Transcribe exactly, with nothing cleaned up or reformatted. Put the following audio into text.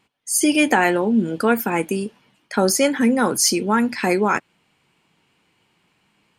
司機大佬唔該快啲，頭先喺牛池灣啟華